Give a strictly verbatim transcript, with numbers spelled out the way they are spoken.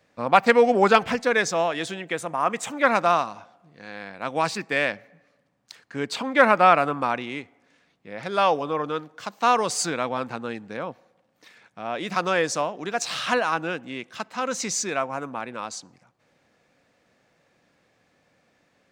어, 마태복음 오 장 팔 절에서 예수님께서 마음이 청결하다 예, 라고 하실 때 그 청결하다라는 말이 예, 헬라어 원어로는 카타로스라고 하는 단어인데요. 아, 이 단어에서 우리가 잘 아는 이 카타르시스라고 하는 말이 나왔습니다.